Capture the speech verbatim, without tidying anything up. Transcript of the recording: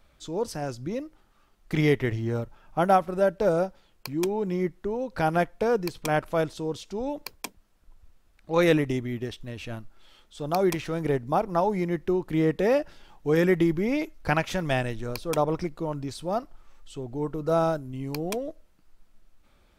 source has been created here. And after that uh, you need to connect uh, this flat file source to O L E D B destination. So now it is showing red mark. Now you need to create a O L E D B connection manager. So double click on this one. So go to the new